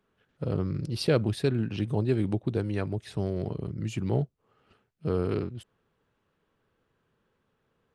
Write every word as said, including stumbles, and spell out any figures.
Hem, ici à Bruxelles, j'ai grandi avec beaucoup d'amis à moi qui sont, heu, musulmans. Heu